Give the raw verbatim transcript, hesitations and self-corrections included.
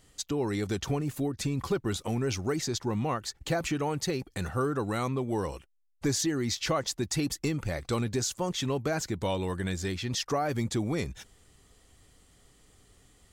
Story of the twenty fourteen Clippers owner's racist remarks captured on tape and heard around the world. The series charts the tape's impact on a dysfunctional basketball organization striving to win